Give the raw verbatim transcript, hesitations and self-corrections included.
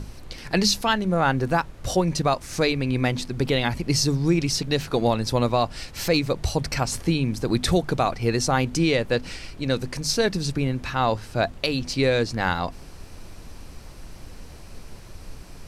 And just finally, Miranda, that point about framing you mentioned at the beginning, I think this is a really significant one. It's one of our favourite podcast themes that we talk about here, this idea that, you know, the Conservatives have been in power for eight years now.